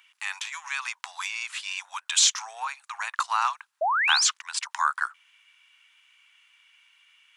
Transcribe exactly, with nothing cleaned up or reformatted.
And do you really believe he would destroy the Red Cloud? Asked Mister Parker.